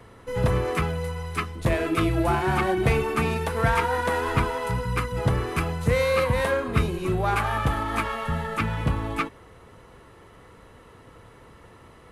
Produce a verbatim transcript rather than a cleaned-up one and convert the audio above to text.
Tell me why make me cry? Tell me why.